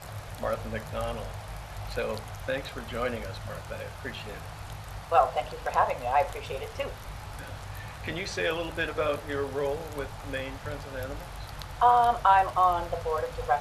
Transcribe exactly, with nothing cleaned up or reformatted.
Martha McDonald. So thanks for joining us, Martha. I appreciate it. Well, thank you for having me. I appreciate it too. Can you say a little bit about your role with Maine Friends of Animals? Um, I'm on the board of directors